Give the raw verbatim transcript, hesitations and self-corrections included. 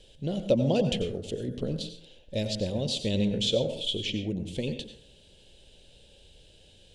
Not the mud turtle, Fairy Prince, asked Alice, fanning herself so she wouldn't faint.